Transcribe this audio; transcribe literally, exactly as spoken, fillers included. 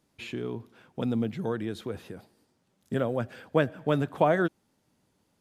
issue when the majority is with you. You know, when when when the choir